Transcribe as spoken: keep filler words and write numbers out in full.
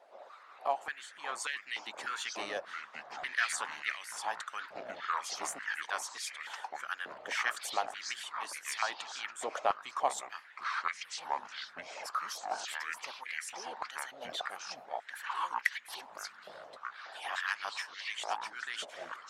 Auch wenn ich eher selten in die Kirche gehe, in erster Linie aus Zeitgründen. Sie wissen ja, wie das ist. Für einen Geschäftsmann wie mich ist Zeit ebenso knapp wie kostbar. Das Kostbarste ist ja wohl das Leben, das ein Mensch gewinnt oder verlieren kann, finden Sie nicht? Ja, natürlich, natürlich.